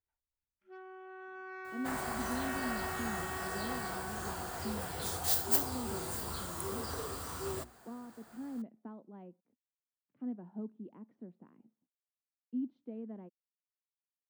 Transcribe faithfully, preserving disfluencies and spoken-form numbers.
Well, at the time, it felt like kind of a hokey exercise. Each day that I